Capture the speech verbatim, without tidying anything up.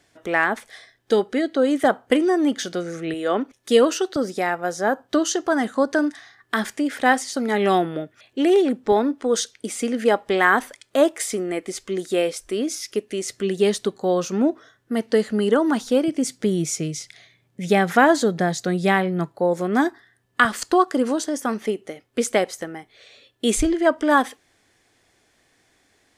Πλάθ, το οποίο το είδα πριν ανοίξω το βιβλίο και όσο το διάβαζα τόσο επανερχόταν αυτή η φράση στο μυαλό μου. Λέει λοιπόν πως η Σίλβια Πλάθ έξυνε τις πληγές της και τις πληγές του κόσμου με το αιχμηρό μαχαίρι της ποίησης. Διαβάζοντας τον γυάλινο κόδωνα, αυτό ακριβώς θα αισθανθείτε. Πιστέψτε με. Η Σίλβια Πλάθ